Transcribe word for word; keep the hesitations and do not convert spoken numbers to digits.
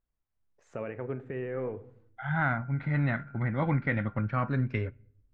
สวัสดีครับคุณฟิลอ่าคุณเคนเนี่ยผมเห็นว่าคุณเคนเนี่ยเป็นคนชอบเล่นเกม